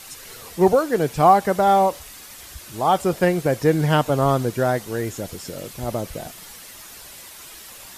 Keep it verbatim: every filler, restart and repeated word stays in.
where we're going to talk about lots of things that didn't happen on the Drag Race episode. How about that?